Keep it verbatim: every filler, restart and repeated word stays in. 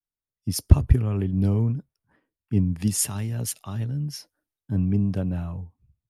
is popularly known in Visayas Islands and Mindanao.